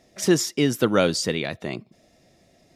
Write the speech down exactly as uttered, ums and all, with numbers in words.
Texas is the Rose City, I think.